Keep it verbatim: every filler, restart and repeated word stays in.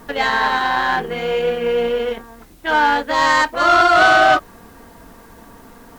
Valley, 'twas a